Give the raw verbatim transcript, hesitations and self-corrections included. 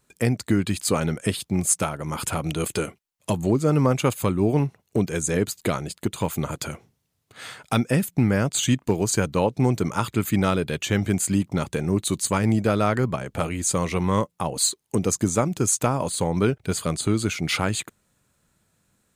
endgültig zu einem echten Star gemacht haben dürfte, obwohl seine Mannschaft verloren und er selbst gar nicht getroffen hatte. Am elften März schied Borussia Dortmund im Achtelfinale der Champions League nach der null zu zwei Niederlage bei Paris Saint-Germain aus und das gesamte Star-Ensemble des französischen Scheich